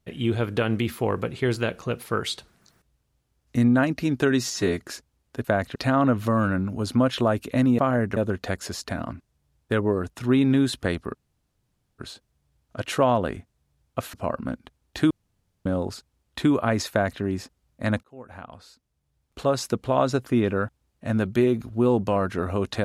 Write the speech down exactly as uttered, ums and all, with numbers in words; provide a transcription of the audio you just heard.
that you have done before, but here's that clip first. In nineteen thirty-six, the factory town of Vernon was much like any other Texas town. There were three newspapers, a trolley, a department, two mills, two ice factories, and a courthouse, plus the Plaza Theater and the big Will Barger Hotel.